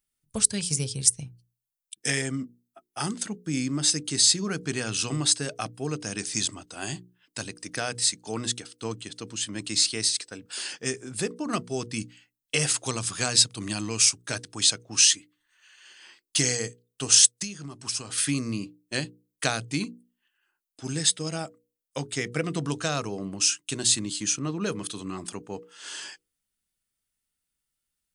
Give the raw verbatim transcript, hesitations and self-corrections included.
Πώς το έχεις διαχειριστεί? Ε, άνθρωποι είμαστε και σίγουρα επηρεαζόμαστε από όλα τα ερεθίσματα, ε? τα λεκτικά, τις εικόνες και αυτό και αυτό που σημαίνει και οι σχέσεις κτλ. Ε, δεν μπορώ να πω ότι εύκολα βγάζεις από το μυαλό σου κάτι που έχεις ακούσει. Και το στίγμα που σου αφήνει ε, κάτι που λες τώρα, οκ, okay, πρέπει να τον μπλοκάρω όμως και να συνεχίσω να δουλεύω με αυτόν τον άνθρωπο.